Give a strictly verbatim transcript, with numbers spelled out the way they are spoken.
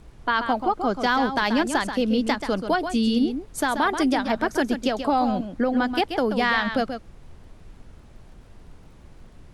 ป่าของพวกเขาเจ้าตายย้อนสารเคมีจากสวนกล้วยจีนชาวบ้านจึงอยากให้ภาคส่วนที่เกี่ยวข้องลงมาเก็บตัวอย่างเพื่อ